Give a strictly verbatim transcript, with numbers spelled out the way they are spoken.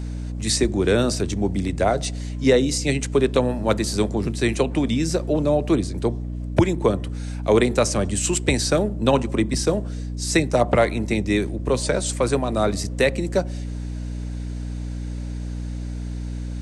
de segurança, de mobilidade, e aí sim a gente poder tomar uma decisão conjunta se a gente autoriza ou não autoriza. Então, por enquanto, a orientação é de suspensão, não de proibição, sentar para entender o processo, fazer uma análise técnica